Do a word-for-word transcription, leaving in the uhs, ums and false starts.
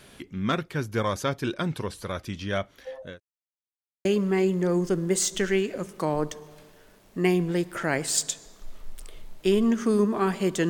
مركز دراسات الأنتروستراتيجية. They may know the mystery of God, namely Christ, in whom are hidden